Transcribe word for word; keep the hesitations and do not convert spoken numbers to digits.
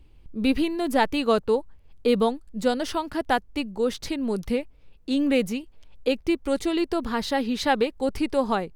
বিভিন্ন জাতিগত এবং জনসংখ্যাতাত্ত্বিক গোষ্ঠীর মধ্যে ইংরেজি একটি প্রচলিত ভাষা হিসাবে কথিত হয়।